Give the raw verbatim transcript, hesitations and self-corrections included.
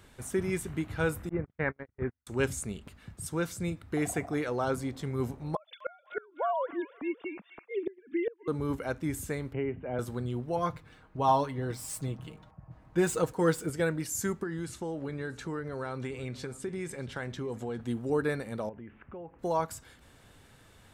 cities because the enchantment is Swift Sneak. Swift Sneak basically allows you to move much to move at the same pace as when you walk while you're sneaking. This, of course, is going to be super useful when you're touring around the ancient cities and trying to avoid the warden and all these skulk blocks.